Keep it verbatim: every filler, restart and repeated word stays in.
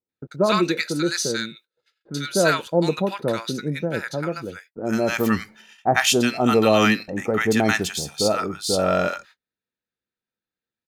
Xander gets to listen to themselves on the podcast and in bed. How lovely. And they're from Ashton, Underline, in Greater Manchester. So that was... Uh,